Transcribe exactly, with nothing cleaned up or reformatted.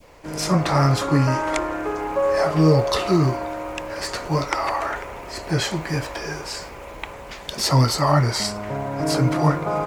Sometimes we have a little clue as to what our special gift is. And so as artists, it's important